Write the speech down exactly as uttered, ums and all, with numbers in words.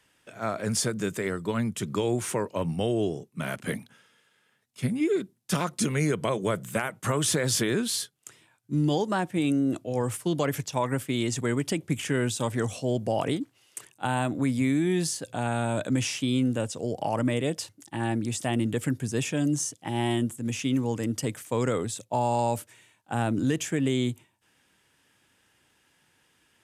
uh, and said that they are going to go for a mole mapping. Can you talk to me about what that process is? Mole mapping or full body photography is where we take pictures of your whole body. Um, we use uh, a machine that's all automated. Um, you stand in different positions and the machine will then take photos of um, literally